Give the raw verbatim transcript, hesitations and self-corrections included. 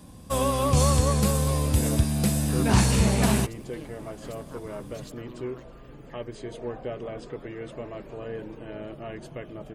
Take care of myself the way I best need to. Obviously, it's worked out the last couple of years by my play, and uh, I expect nothing.